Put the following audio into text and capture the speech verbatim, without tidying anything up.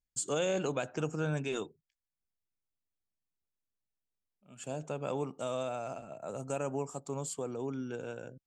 سؤال وبعد كده المفروض انا اجاوب. مش عارف، طيب اقول آه، اجرب اقول خط ونص ولا اقول